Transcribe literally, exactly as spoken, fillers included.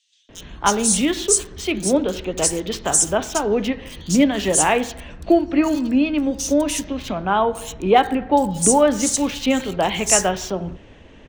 Além disso, segundo a Secretaria de Estado da Saúde, Minas Gerais cumpriu o mínimo constitucional e aplicou doze por cento da arrecadação